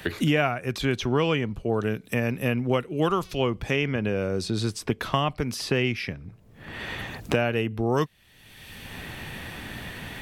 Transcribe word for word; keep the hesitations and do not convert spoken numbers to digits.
Yeah, it's it's really important. And and what order flow payment is, is it's the compensation that a broker